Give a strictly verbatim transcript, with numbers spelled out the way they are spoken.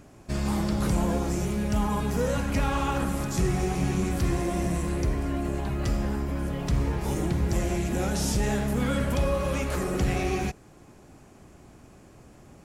Shepherd boy.